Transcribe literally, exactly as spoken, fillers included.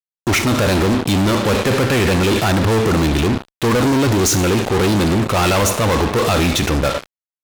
ഉഷ്ണതരംഗം ഇന്ന് ഒറ്റപ്പെട്ട ഇടങ്ങളിൽ അനുഭവപ്പെടുമെങ്കിലും തുടർന്നുള്ള ദിവസങ്ങളിൽ കുറയുമെന്നും കാലാവസ്ഥാ വകുപ്പ് അറിയിച്ചിട്ടുണ്ട്.